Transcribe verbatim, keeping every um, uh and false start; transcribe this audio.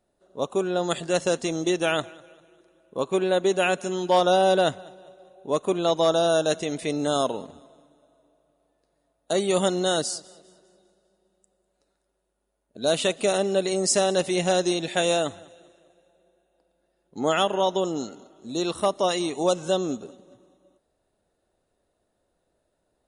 وكل محدثة بدعة وكل بدعة ضلالة وكل ضلالة في النار. أيها الناس، لا شك أن الإنسان في هذه الحياة معرض للخطأ والذنب،